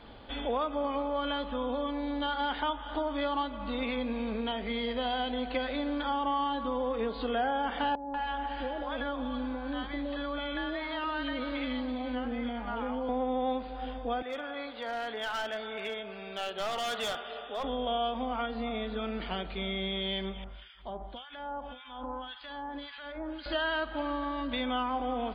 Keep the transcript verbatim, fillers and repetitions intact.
وبعولتهن أحق بردهن في ذلك إن أرادوا إصلاحا ولهن مثل الذي عليهن بالمعروف وللرجال عليهن درجة والله عزيز حكيم. الطلاق مرتان فإمساك بمعروف